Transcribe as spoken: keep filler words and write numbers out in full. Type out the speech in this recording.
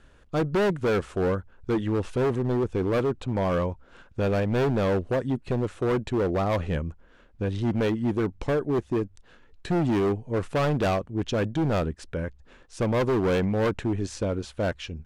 I beg, therefore, that you will favor me with a letter tomorrow, that I may know what you can afford to allow him, that he may either part with it to you, or find out, which I do not expect, some other way more to his satisfaction.